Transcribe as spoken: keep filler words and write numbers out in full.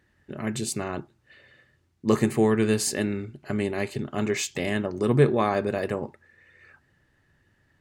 are just not looking forward to this. And I mean, I can understand a little bit why, but I don't